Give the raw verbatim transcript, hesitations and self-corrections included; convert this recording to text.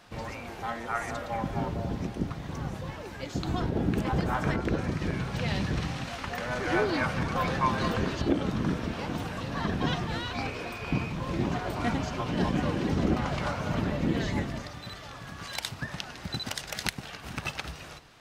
It's not, it doesn't like, yeah.